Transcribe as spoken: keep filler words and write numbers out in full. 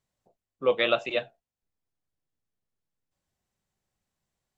lo que él hacía.